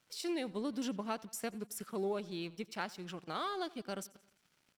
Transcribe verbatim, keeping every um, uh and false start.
що не було дуже багато псевдопсихології в дівчачих журналах, яка розповідала